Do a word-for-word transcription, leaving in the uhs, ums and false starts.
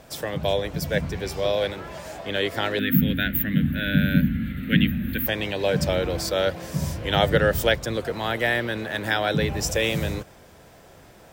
from a bowling perspective as well, and you know you can't really afford that from a, uh, when you're defending a low total. So you know I've got to reflect and look at my game and, and how I lead this team. And